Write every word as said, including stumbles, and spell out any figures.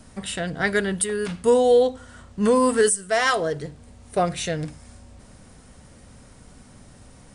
function. I'm going to do bool move is valid function.